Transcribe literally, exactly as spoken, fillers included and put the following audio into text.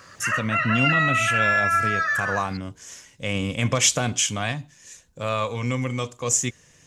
absolutamente nenhuma, mas uh, haveria de estar lá no, em, em bastantes, não é? Uh, o número não te consigo